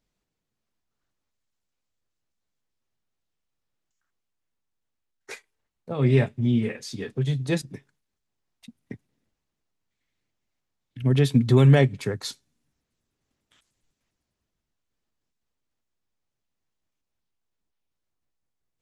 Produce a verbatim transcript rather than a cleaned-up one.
Oh yeah, yes, yes. Which is just we're just doing magic tricks.